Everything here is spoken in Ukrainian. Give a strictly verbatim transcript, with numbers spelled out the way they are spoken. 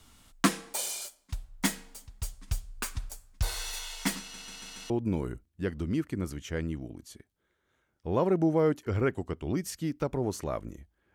Одною, як домівки на звичайній вулиці. Лаври бувають греко-католицькі та православні.